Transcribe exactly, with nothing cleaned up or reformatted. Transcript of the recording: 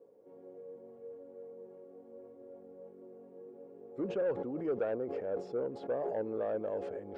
Wünsche auch du dir deine Kerze, und zwar online auf N